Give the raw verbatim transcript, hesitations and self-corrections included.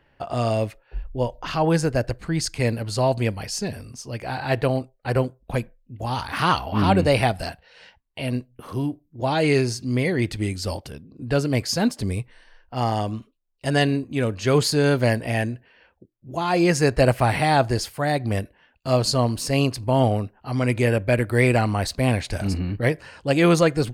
of, well, how is it that the priest can absolve me of my sins? Like, I, I don't, I don't quite, why, how, mm. how do they have that? And who, why is Mary to be exalted? It doesn't make sense to me. Um, and then, you know, Joseph and, and why is it that if I have this fragment of some saint's bone, I'm going to get a better grade on my Spanish test, mm-hmm. right? Like, it was like this